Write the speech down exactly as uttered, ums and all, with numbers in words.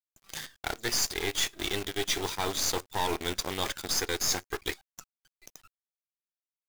At this stage, the individual Houses of Parliament are not considered separately.